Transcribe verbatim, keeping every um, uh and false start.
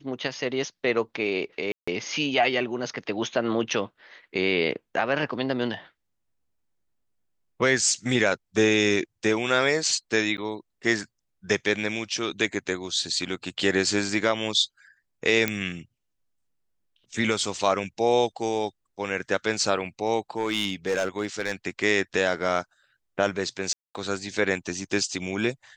muchas series, pero que eh, sí hay algunas que te gustan mucho. Eh, a ver, recomiéndame una. Pues mira, de, de una vez te digo que es- depende mucho de que te guste. Si lo que quieres es, digamos, em, filosofar un poco, ponerte a pensar un poco y ver algo diferente que te haga tal vez pensar cosas diferentes y te estimule.